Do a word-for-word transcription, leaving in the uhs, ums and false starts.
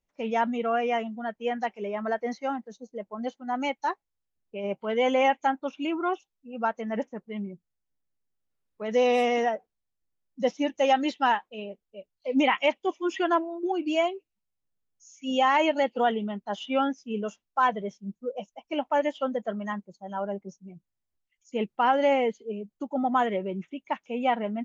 que ya miró ella en alguna tienda que le llama la atención, entonces le pones una meta que puede leer tantos libros y va a tener este premio. Puede decirte ella misma, eh, eh, mira, esto funciona muy bien si hay retroalimentación, si los padres, es, es que los padres son determinantes a la hora del crecimiento. Si el padre, eh, tú como madre verificas que ella realmente